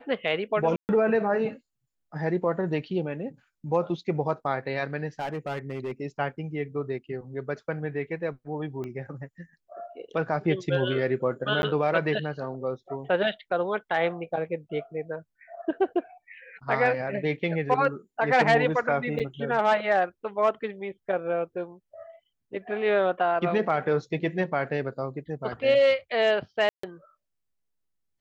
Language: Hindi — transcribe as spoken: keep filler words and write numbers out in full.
आपने हैरी पॉटर? बॉलीवुड वाले भाई, हैरी पॉटर देखी है मैंने। बहुत, उसके बहुत पार्ट है यार, मैंने सारे पार्ट नहीं देखे, स्टार्टिंग के एक दो देखे होंगे, बचपन में देखे थे, अब वो भी भूल गया मैं। पर काफी अच्छी मूवी है हैरी पॉटर, मैं दोबारा देखना चाहूंगा उसको। सजेस्ट करूंगा, टाइम निकाल के देख लेना। हाँ अगर यार देखेंगे बहुत, जरूर, ये अगर सब हैरी मूवीज पॉटर नहीं काफी देखी ना मतलब। भाई यार, तो बहुत कुछ मिस कर रहे हो तुम। लिटरली मैं बता रहा कितने हूँ। पार्ट है उसके, कितने पार्ट है बताओ, कितने पार्ट उसके है? सेवन।